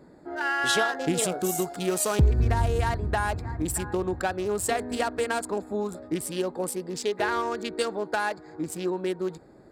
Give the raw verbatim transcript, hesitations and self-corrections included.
E se tudo que eu sonhei virar realidade? E se tô no caminho certo e apenas confuso? E se eu conseguir chegar onde tenho vontade? E se o medo de